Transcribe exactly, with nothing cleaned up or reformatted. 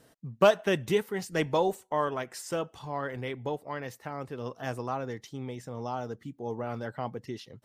But the difference, they both are like subpar, and they both aren't as talented as a lot of their teammates and a lot of the people around their competition.